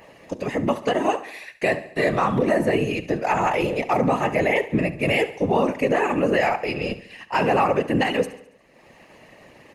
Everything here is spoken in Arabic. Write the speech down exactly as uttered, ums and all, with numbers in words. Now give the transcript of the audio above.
كنت بحب اختارها. كانت معموله زي بتبقى يعني اربع عجلات من الجناب كبار كده، عامله زي يعني عجله عربيه النقل بس.